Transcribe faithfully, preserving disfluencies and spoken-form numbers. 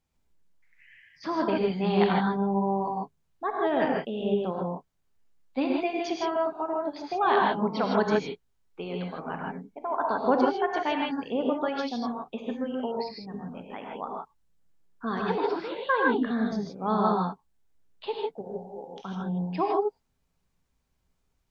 そうそうですですね。ね。ああの、まず、まず、えっと、全然違うところとしては、あの、もちろん文字っていうところがあるんですけど、あと語順が違いまして、英語と一緒の エスブイオー 式なので、最後は。はい。でも、それ以外に関しては、結構、あの、共